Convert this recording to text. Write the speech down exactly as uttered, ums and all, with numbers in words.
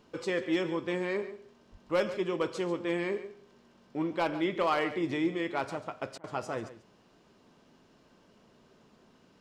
बच्चे अपीयर होते हैं, ट्वेल्थ के जो बच्चे होते हैं उनका नीट और आई आई टी जेईई में एक अच्छा अच्छा खासा हिस्सा